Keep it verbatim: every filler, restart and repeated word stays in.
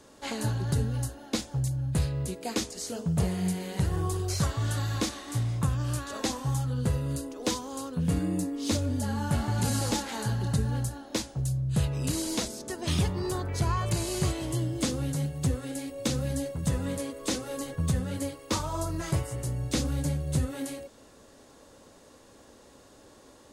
How we do it? You got to slow down. I don't wanna lose, don't wanna lose your love. You know how to do it. You must have hypnotized me. Doing it, doing it, doing it, doing it, doing it, doing it all night. Doing it, doing it.